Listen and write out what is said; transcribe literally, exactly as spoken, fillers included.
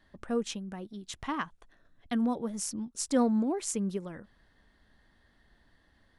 approaching by each path, and what was still more singular